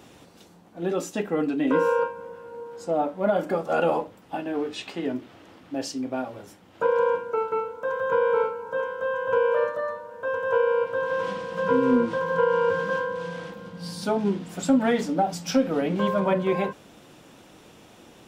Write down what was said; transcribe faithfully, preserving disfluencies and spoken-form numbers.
a little sticker underneath, so when I've got that up I know which key I'm messing about with. Mm. Some, for some reason that's triggering even when you hit